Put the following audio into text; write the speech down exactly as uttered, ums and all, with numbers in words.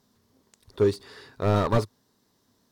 То есть, возможно,